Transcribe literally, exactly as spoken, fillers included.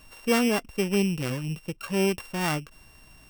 flung up the window into the cold fog,